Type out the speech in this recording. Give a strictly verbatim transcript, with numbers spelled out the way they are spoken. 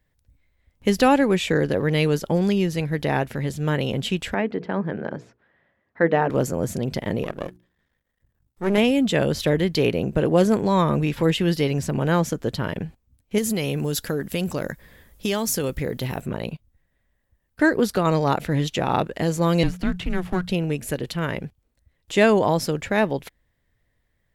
His daughter was sure that Renee was only using her dad for his money, and she tried to tell him this. Her dad wasn't listening to any of it. Renee and Joe started dating, but it wasn't long before she was dating someone else at the time. His name was Kurt Winkler. He also appeared to have money. Kurt was gone a lot for his job, as long as thirteen or fourteen weeks at a time. Joe also traveled.